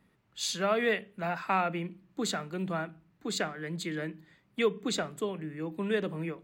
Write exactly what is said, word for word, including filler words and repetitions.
十二月来哈尔滨不想跟团，不想人挤人，又不想做旅游攻略的朋友，